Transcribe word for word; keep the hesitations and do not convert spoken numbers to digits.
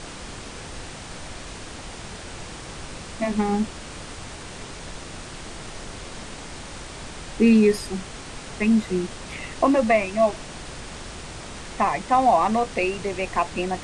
Aham. Isso, entendi. Ô, meu bem, ó tá, então, ó, anotei, DV Catena